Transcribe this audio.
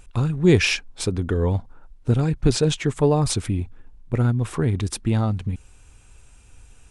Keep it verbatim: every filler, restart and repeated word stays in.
"I wish," said the girl, "that I possessed your philosophy, but I'm afraid it's beyond me."